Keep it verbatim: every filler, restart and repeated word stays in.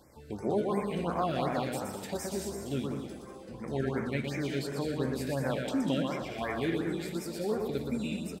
The Warlock M R I got some Tesla glue. In order to make sure this color didn't stand out too much, I later used this color for the beads